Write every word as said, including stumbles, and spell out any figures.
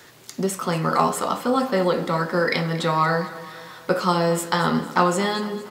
Disclaimer also, I feel like they look darker in the jar because um, I was in